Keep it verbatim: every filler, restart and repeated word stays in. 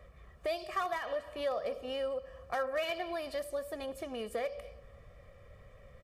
Think how that would feel if you are randomly just listening to music